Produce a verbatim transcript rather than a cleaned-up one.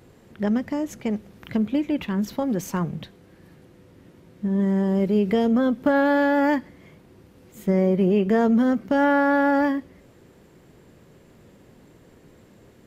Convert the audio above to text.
Gamakas can completely transform the sound. Re gama pa, sa re gama pa.